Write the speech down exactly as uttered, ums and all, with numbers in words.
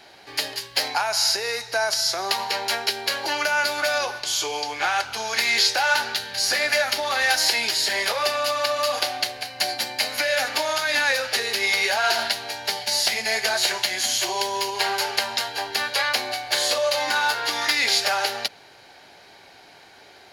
Aceitação. Urarurô, sou naturista, sem vergonha sim, senhor. Vergonha eu teria, se negasse o que sou.